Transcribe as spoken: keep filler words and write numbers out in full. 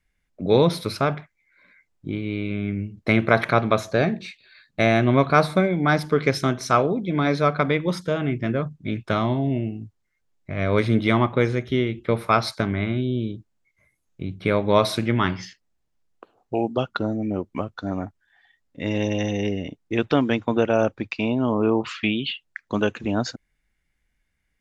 gosto, sabe? E tenho praticado bastante. É, no meu caso foi mais por questão de saúde, mas eu acabei gostando, entendeu? Então, é, hoje em dia é uma coisa que, que eu faço também e, e que eu gosto demais. Pô, bacana, meu, bacana. É, eu também, quando era pequeno, eu fiz, quando era criança,